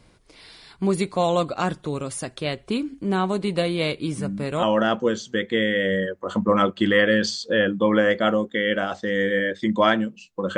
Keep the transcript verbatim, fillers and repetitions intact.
Muzikolog Arturo Sacchetti navodi da je iza pero... Ahora pues ve que, por ejemplo, un alquiler es el doble de caro que era hace cinco años, por ejemplo.